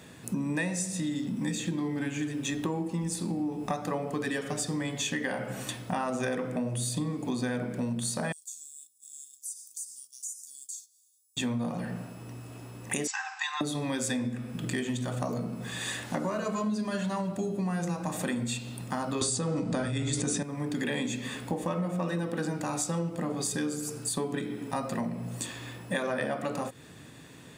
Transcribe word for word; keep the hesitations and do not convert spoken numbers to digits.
Neste, neste número de, de tokens, o, a Tron poderia facilmente chegar a zero ponto cinco, zero ponto sete de um dólar. Esse é apenas um exemplo do que a gente está falando. Agora vamos imaginar um pouco mais lá para frente. A adoção da rede está sendo muito grande, conforme eu falei na apresentação para vocês sobre a Tron. Ela é a plataforma